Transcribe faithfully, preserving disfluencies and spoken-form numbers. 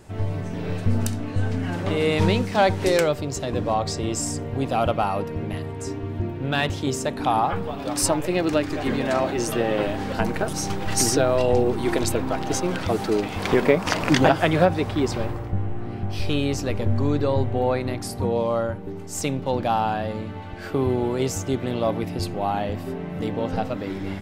The main character of Inside the Box is, without a doubt, Matt. Matt, he's a cop. Something I would like to give you now is the handcuffs, mm-hmm. so you can start practicing how to... You okay? Yeah. And, and you have the keys, right? He's like a good old boy next door, simple guy, who is deeply in love with his wife. They both have a baby.